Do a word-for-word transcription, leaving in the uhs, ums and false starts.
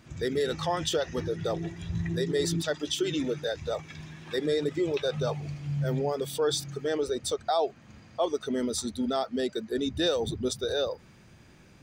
They made a contract with that devil. They made some type of treaty with that devil. They made an agreement with that devil. And one of the first commandments they took out of the commandments is do not make any deals with Mister L.